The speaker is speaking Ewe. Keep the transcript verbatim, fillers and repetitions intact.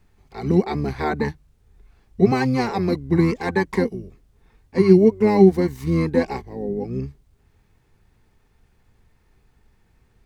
alo ameha aɖe. Womanya ame gblɔe aɖeke o eye woglã wo vevie ɖe aʋawɔwɔ ŋu.